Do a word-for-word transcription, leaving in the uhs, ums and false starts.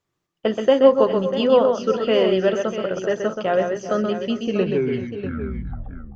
El sesgo cognitivo surge de diversos procesos que a veces son difíciles de ver.